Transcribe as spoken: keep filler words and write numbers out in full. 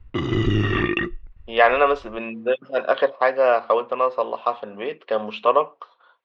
يعني أنا بس بالنسبة لي مثلًا آخر حاجة حاولت إن أنا أصلّحها في البيت كان مشترك،